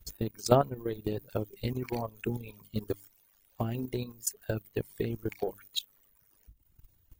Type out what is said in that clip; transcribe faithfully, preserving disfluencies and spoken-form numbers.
exonerated of any wrongdoing in the findings of the Fair Report.